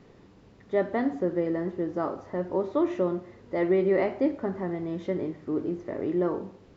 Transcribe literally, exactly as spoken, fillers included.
Japan's surveillance results have also shown that radioactive contamination in food is very low